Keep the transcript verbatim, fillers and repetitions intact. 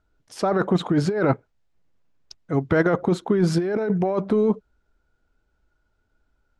Sabe a cuscuzeira? Eu pego a cuscuzeira e boto